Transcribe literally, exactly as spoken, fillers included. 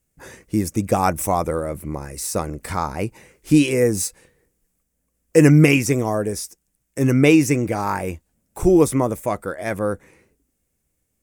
He is the godfather of my son, Kai. He is an amazing artist, an amazing guy, coolest motherfucker ever.